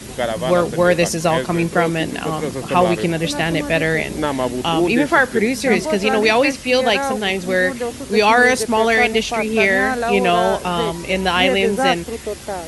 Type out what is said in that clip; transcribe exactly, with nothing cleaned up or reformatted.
where, where this is all coming from and um, how we can understand it better. And um, even for our producers, because, you know, we always feel like sometimes we're, we are a smaller industry here, you know, um, in the islands, and